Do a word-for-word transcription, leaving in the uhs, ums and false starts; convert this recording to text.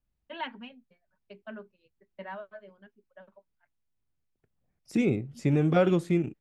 claramente respecto a lo que se esperaba de una figura como Harry. Sí, sin Y embargo, sin,